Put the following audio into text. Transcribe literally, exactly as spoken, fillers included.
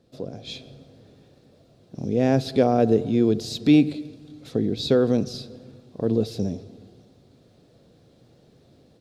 flesh. And we ask, God, that you would speak, for your servants are listening.